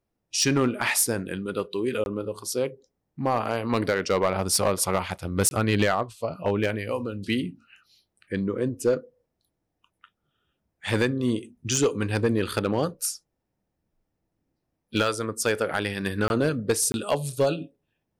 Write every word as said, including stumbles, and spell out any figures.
شنو الأحسن المدى الطويل أو المدى القصير؟ ما ما أقدر أجاوب على هذا السؤال صراحة، بس أنا اللي أعرفه أو اللي أنا أؤمن به إنه أنت هذني جزء من هذني الخدمات لازم تسيطر عليها هنا، بس الأفضل